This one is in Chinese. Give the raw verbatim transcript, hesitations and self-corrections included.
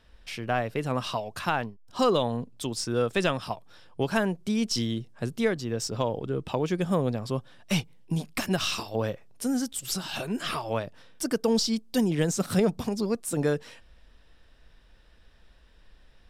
时代非常的好看，贺龙主持的非常好。我看第一集还是第二集的时候，我就跑过去跟贺龙讲说：“哎、欸，你干得好哎、欸，真的是主持很好哎、欸，这个东西对你人生很有帮助，会整个。”